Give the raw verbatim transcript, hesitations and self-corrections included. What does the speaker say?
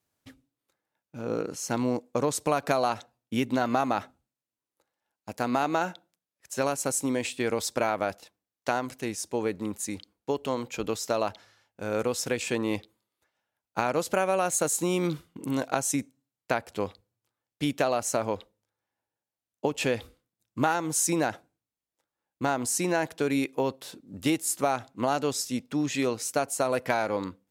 sa mu rozplakala jedna mama. A tá mama chcela sa s ním ešte rozprávať tam v tej spovednici, po tom, čo dostala rozhrešenie. A rozprávala sa s ním asi takto. Pýtala sa ho: Oče, mám syna. Mám syna, ktorý od detstva, mladosti túžil stať sa lekárom.